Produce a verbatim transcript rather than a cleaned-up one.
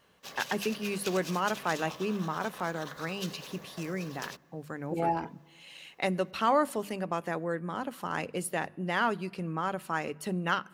I I think you used the word "modified," like, we modified our brain to keep hearing that over and over Yeah. again, and the powerful thing about that word "modify" is that now you can modify it to not